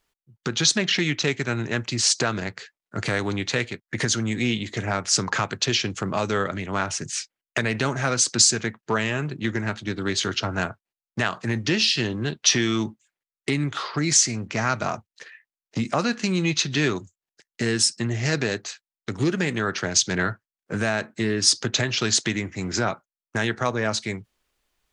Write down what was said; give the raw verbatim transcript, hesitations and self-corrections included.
but just make sure you take it on an empty stomach, okay, when you take it, because when you eat, you could have some competition from other amino acids. And I don't have a specific brand. You're going to have to do the research on that. Now, in addition to increasing GABA, the other thing you need to do is inhibit the glutamate neurotransmitter that is potentially speeding things up. Now, you're probably asking,